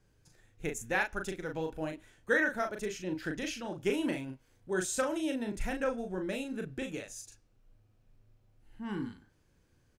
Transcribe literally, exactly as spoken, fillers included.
hits that particular bullet point. Greater competition in traditional gaming, where Sony and Nintendo will remain the biggest. Hmm.